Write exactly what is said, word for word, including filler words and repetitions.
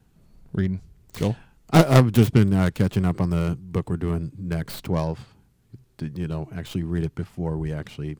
reading? Joel? I, I've just been uh, catching up on the book we're doing next, twelve. To, you know, actually read it before we actually